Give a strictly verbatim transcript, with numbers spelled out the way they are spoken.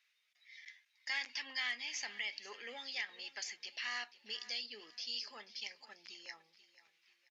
การทำงานให้สำเร็จลุล่วงอย่างมีประสิทธิภาพมิได้อยู่ที่คนเพียงคนเดียว